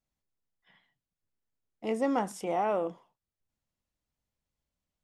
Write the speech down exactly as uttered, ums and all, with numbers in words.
Es demasiado.